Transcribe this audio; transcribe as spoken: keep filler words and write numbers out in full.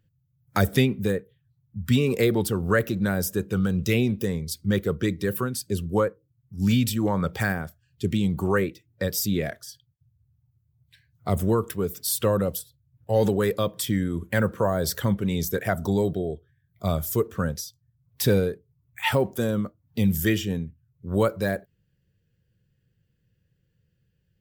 I think that being able to recognize that the mundane things make a big difference is what leads you on the path to being great at C X. I've worked with startups all the way up to enterprise companies that have global uh, footprints to help them envision what that